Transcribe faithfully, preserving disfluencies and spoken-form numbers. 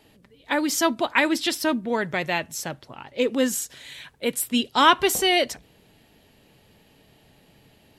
I was so bo- I was just so bored by that subplot. It was, it's the opposite